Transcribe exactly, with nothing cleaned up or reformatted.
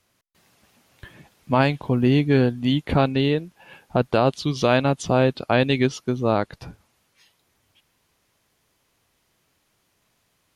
Mein Kollege Liikanen hat dazu seinerzeit einiges gesagt.